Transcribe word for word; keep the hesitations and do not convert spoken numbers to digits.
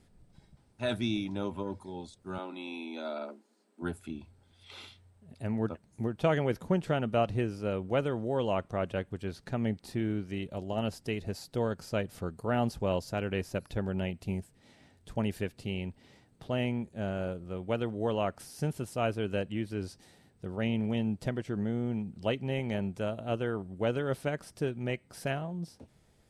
heavy, no vocals, droney, uh, riffy. And we're we're talking with Quintron about his uh, Weather Warlock project, which is coming to the Alana State Historic Site for Groundswell Saturday, September nineteenth, twenty fifteen. Playing uh, the Weather Warlock synthesizer that uses the rain, wind, temperature, moon, lightning, and uh, other weather effects to make sounds.